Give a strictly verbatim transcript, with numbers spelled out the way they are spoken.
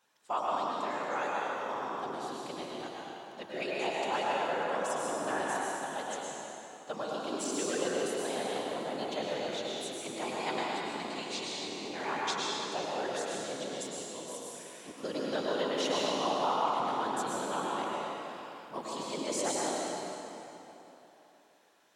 Following their arrival on the Mohican, the great head tiger, also known as the Hudson, the Mohican stewarded his land for many generations in dynamic communication and interaction with diverse indigenous peoples, including the Haudenosaunee Mohawk and the Munsee Lenape, Mohican descendant.